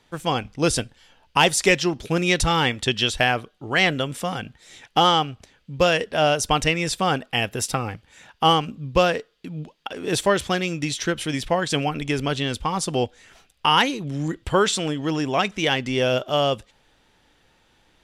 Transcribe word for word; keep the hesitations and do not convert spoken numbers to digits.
for fun. Listen, I've scheduled plenty of time to just have random fun, um, but uh, spontaneous fun at this time. Um, but as far as planning these trips for these parks and wanting to get as much in as possible, I re- personally really like the idea of